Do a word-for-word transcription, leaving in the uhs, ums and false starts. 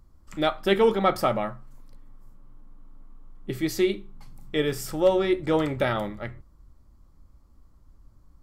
Now, take a look at my sidebar. If you see, it is slowly going down. Like,